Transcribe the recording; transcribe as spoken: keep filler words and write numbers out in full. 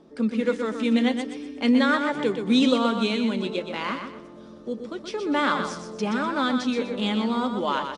computer for a few minutes and not have to re-log in when you get back? Well, put your mouse down onto your analog watch